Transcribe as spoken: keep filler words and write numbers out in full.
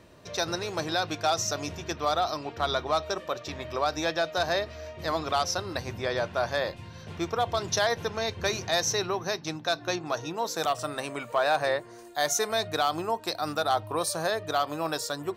चंदनी महिला विकास समिति के द्वारा अंगूठा लगवाकर पर्ची निकलवा दिया जाता है एवं राशन नहीं दिया जाता है। पिपरा पंचायत में कई ऐसे लोग हैं जिनका कई महीनों से राशन नहीं मिल पाया है। ऐसे में ग्रामीणों के अंदर आक्रोश है। ग्रामीणों ने संयुक्त